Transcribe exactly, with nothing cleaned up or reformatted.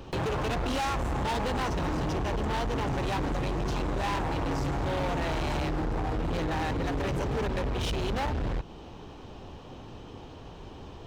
Idroterapia Modena, siamo in società di Modena, operiamo da venticinque anni nel settore delle attrezzature per piscine.